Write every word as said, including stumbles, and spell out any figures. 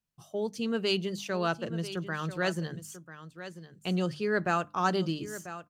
A whole team of agents show up at Mister Brown's residence, and you'll hear about oddities,